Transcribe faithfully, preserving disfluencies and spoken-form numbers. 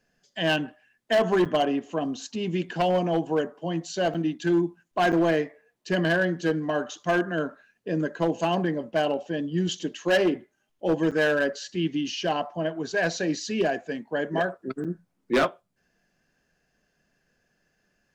And everybody from Stevie Cohen over at Point seventy-two, by the way, Tim Harrington, Mark's partner in the co-founding of Battlefin, used to trade over there at Stevie's shop when it was S A C, I think, right, Mark? Mm-hmm. Yep.